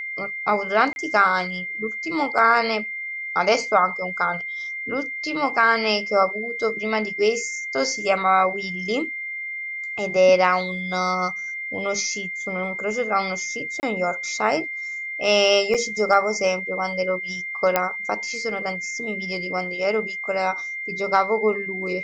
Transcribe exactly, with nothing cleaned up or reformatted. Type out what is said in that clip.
ho avuto tanti cani. L'ultimo cane, adesso ho anche un cane. L'ultimo cane che ho avuto prima di questo si chiamava Willy ed era un, uh, uno Shih Tzu, un incrocio tra uno Shih Tzu e un Yorkshire. E io ci giocavo sempre quando ero piccola. Infatti ci sono tantissimi video di quando io ero piccola che giocavo con lui